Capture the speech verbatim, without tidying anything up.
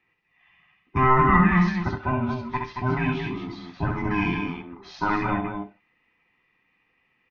The release exposed explanations for the name Psycho.